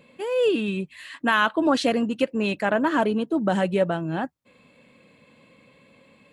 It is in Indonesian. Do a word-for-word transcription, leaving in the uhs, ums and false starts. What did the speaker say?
Hey, nah aku mau sharing dikit nih karena hari ini tuh bahagia banget.